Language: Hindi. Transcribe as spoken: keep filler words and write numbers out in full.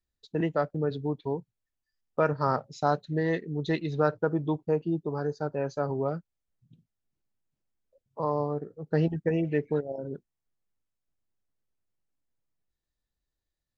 इमोशनली काफी मजबूत हो। पर हाँ, साथ में मुझे इस बात का भी दुख है कि तुम्हारे साथ ऐसा हुआ। और कहीं ना कहीं देखो यार।